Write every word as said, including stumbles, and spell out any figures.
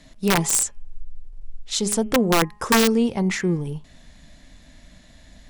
Yes. She said the word clearly and truly.